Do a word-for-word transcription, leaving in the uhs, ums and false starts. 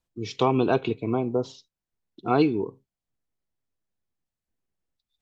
مش طعم الاكل كمان بس. ايوه.